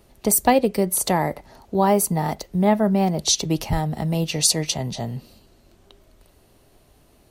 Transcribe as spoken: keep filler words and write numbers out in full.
Despite a good start, WiseNut never managed to become a major search engine.